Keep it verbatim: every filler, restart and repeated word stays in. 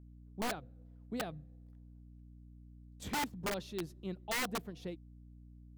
We have, we have toothbrushes in all different shapes.